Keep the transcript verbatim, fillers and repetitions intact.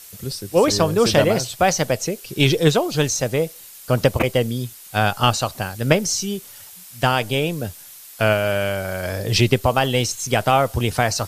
En plus, c'est, oui, oui, ils sont venus au chalet, dommage. Super sympathique. Et eux autres, je le savais qu'on était pour être amis euh, en sortant. Même si, dans le game, euh, j'ai été pas mal l'instigateur pour les faire sortir.